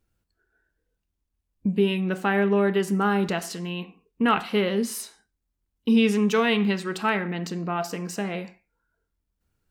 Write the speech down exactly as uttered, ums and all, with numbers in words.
Being the Fire Lord is my destiny, not his. He's enjoying his retirement in Ba Sing Se.